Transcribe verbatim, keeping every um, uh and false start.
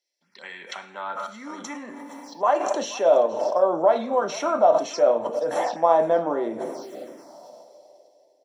I, I'm not... You I mean, didn't like the show, or right, you weren't sure about the show, if my memory...